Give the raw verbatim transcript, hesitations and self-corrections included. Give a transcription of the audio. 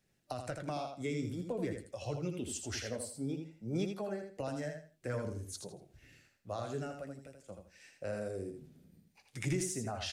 A tak má její výpověď hodnotu zkušenostní, nikoli planě teoretickou. Vážená paní Petro, kdysi náš